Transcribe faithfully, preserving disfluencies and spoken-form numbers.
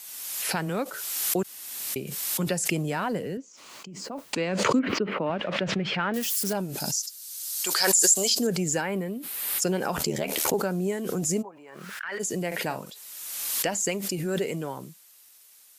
Fanuc oder und das Geniale ist, die Software prüft sofort, ob das mechanisch zusammenpasst. Du kannst es nicht nur designen, sondern auch direkt programmieren und simulieren. Alles in der Cloud. Das senkt die Hürde enorm.